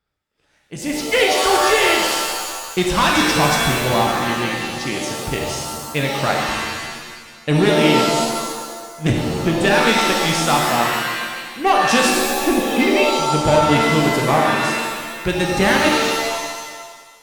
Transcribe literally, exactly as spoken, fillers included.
Is this yeast or jizz? It's hard to trust people after you drink jizz and piss in a crate. It really is. The, the damage that you suffer, not just the bodily fluids of others, but the damage